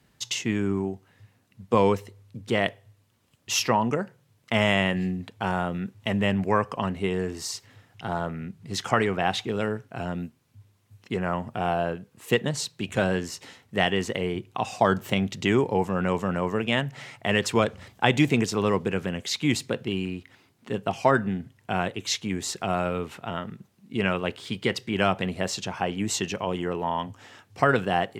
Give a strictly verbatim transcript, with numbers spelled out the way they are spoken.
to both get stronger and um, and then work on his um, his cardiovascular um, you know uh, fitness, because that is a, a hard thing to do over and over and over again. And it's what I do think it's a little bit of an excuse, but the the, the Harden uh, excuse of um, you know like he gets beat up and he has such a high usage all year long. Part of that